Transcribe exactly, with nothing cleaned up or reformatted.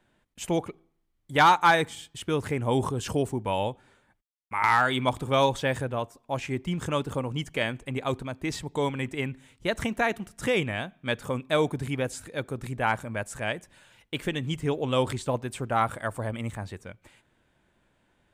Stok, ja, Ajax speelt geen hoge schoolvoetbal. Maar je mag toch wel zeggen dat als je je teamgenoten gewoon nog niet kent en die automatismen komen niet in, je hebt geen tijd om te trainen, hè? Met gewoon elke drie, wedst- elke drie dagen een wedstrijd. Ik vind het niet heel onlogisch dat dit soort dagen er voor hem in gaan zitten.